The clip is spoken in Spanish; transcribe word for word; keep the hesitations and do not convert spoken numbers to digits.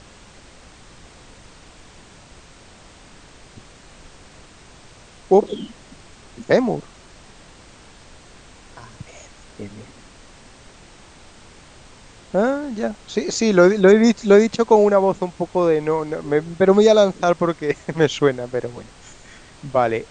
Ups, fémur. A ver, ah, ya. Sí, sí, lo, lo, he dicho, lo he dicho con una voz un poco de no, no me, pero me voy a lanzar porque me suena, pero bueno. Vale.